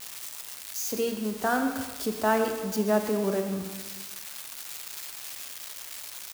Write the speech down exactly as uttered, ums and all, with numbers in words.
Средний танк Китай девятый уровень.